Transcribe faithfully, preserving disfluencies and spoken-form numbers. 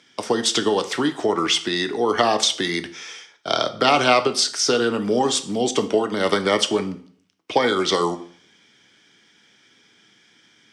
athletes to go at three-quarter speed or half speed. Uh, bad habits set in, and most, most importantly, I think that's when players are